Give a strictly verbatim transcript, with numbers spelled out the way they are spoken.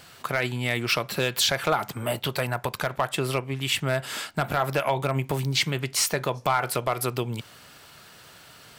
Ukrainie już od trzech lat. My tutaj na Podkarpaciu zrobiliśmy naprawdę ogrom i powinniśmy być z tego bardzo, bardzo dumni.